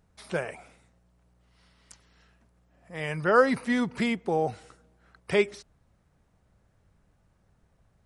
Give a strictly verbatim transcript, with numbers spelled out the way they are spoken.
thing. And very few people take